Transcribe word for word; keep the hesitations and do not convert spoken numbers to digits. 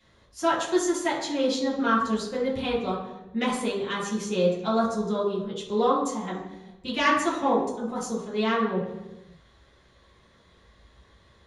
Such was the situation of matters when the pedlar, missing, as he said, a little doggie which belonged to him, began to halt and whistle for the animal.